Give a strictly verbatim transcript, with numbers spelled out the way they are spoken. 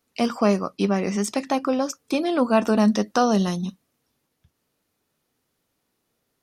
El juego y varios espectáculos tienen lugar durante todo el año.